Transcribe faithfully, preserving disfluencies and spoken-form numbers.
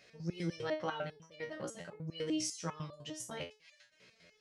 really like loud and clear. That was like a really strong, just like